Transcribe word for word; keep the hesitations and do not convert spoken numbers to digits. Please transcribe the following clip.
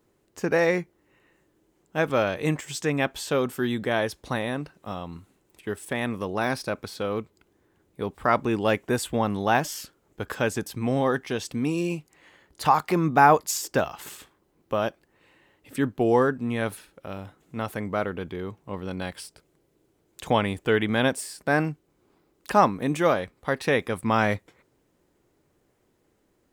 today. I have an interesting episode for you guys planned. Um, if you're a fan of the last episode, you'll probably like this one less because it's more just me talking about stuff. But if you're bored and you have uh, nothing better to do over the next twenty, thirty minutes, then come, enjoy, partake of my